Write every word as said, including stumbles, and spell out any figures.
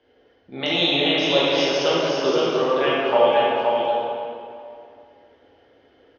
Many Unix-like systems use a program called called